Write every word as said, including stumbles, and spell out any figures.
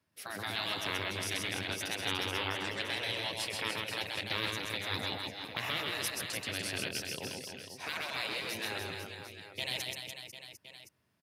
For a very long time, I just said that those ten thousand hours, and then you actually kind of cut that down and figure out, well, I have this particular set of skills. How do I use them? And I